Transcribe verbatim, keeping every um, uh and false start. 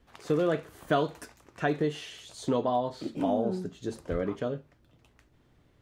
So they're like felt type-ish snowballs, balls that you just throw at each other?